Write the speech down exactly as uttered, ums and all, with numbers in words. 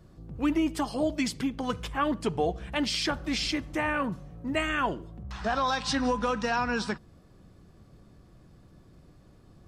We need to hold these people accountable and shut this shit down. Now! That election will go down as the